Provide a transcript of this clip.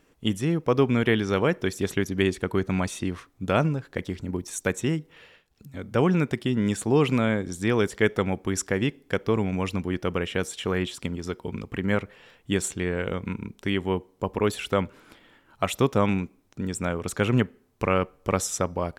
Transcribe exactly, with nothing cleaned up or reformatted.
Идею подобную реализовать, то есть если у тебя есть какой-то массив данных, каких-нибудь статей, довольно-таки несложно сделать к этому поисковик, к которому можно будет обращаться человеческим языком. Например, если ты его попросишь там, а что там, не знаю, расскажи мне про, про собак,